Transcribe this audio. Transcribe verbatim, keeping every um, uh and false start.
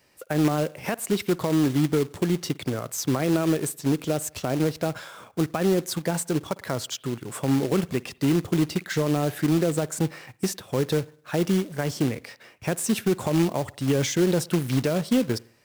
Einmal herzlich willkommen, liebe Politik-Nerds. Mein Name ist Niklas Kleinwächter und bei mir zu Gast im Podcast-Studio vom Rundblick, dem Politikjournal für Niedersachsen, ist heute Heidi Reichinek. Herzlich willkommen auch dir. Schön, dass du wieder hier bist.